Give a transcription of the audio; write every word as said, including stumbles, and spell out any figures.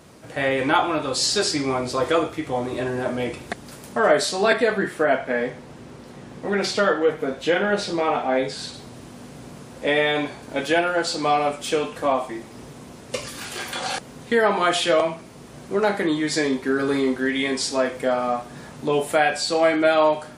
frappe, and not one of those sissy ones like other people on the internet make. Alright, so like every frappe, we're going to start with a generous amount of ice and a generous amount of chilled coffee. Here on my show, we're not going to use any girly ingredients like uh, low-fat soy milk